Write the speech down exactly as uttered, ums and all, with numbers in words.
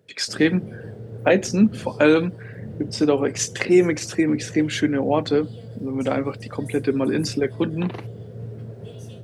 extrem reizend. Vor allem gibt es ja da auch extrem, extrem, extrem schöne Orte. Wenn wir da einfach die komplette Malinsel erkunden,